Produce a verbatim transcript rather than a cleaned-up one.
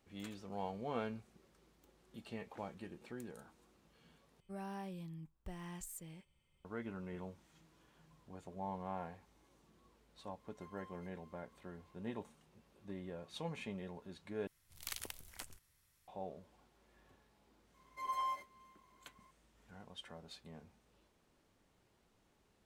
If you use the wrong one, you can't quite get it through there. Ryan Bassett. A regular needle with a long eye, so I'll put the regular needle back through. The needle, the uh, sewing machine needle is good. Hole. All right, let's try this again.